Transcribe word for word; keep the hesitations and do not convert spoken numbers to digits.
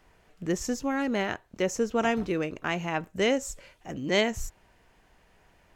This is where I'm at. This is what I'm doing. I have this and this.